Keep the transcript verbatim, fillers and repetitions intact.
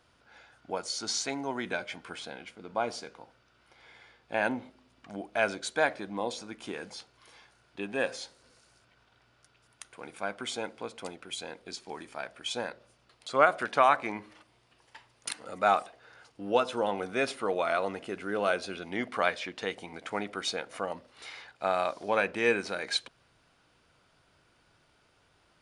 What's the single reduction percentage for the bicycle? And as expected, most of the kids did this. twenty-five percent plus twenty percent is forty-five percent. So after talking about what's wrong with this for a while, and the kids realize there's a new price you're taking the twenty percent from, uh, what I did is I explained